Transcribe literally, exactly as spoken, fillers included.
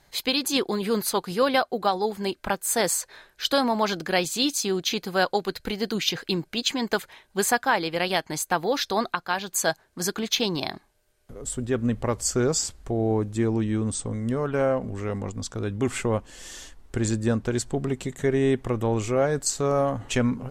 Впереди у Ньюн Сок Йоля уголовный процесс. Что ему может грозить, и, учитывая опыт предыдущих импичментов, высока ли вероятность того, что он окажется в заключении? Судебный процесс по делу Юн Сок Йоля, уже, можно сказать, бывшего президента Республики Корея, продолжается. Чем